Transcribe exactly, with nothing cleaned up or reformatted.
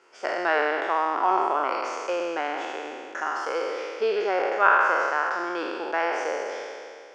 set the mode on, on phonics in mainstream classes. He was able to access that on an equal basis.